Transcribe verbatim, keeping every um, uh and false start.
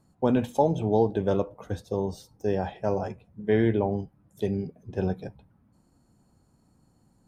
When it forms well-developed crystals they are hair-like, very long, thin and delicate.